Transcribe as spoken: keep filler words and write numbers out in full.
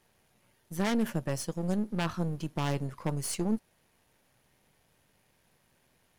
Seine Verbesserungen machen die beiden Kommissions